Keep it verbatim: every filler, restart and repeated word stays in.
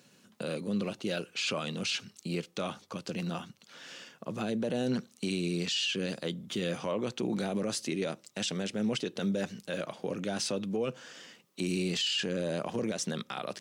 gondolatjel, sajnos, írta Katarina a Viberen, és egy hallgató, Gábor azt írja es em es-ben, most jöttem be a horgászatból, és a horgász nem állat